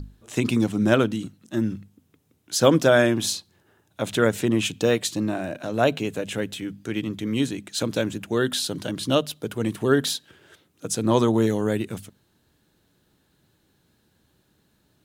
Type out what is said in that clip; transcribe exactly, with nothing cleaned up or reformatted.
thinking of a melody. And sometimes after I finish a text and I, I like it, I try to put it into music. Sometimes it works, sometimes not. But when it works, that's another way already of